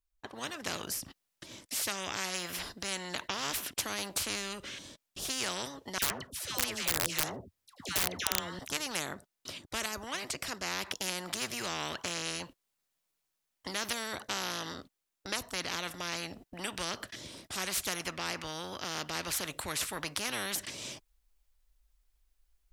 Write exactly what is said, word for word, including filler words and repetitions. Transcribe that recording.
one of those. So I've been off trying to heal, not fully there yet, but um, getting there. But I wanted to come back and give you all a another um, method out of my new book, How to Study the Bible, uh, Bible Study Course for Beginners.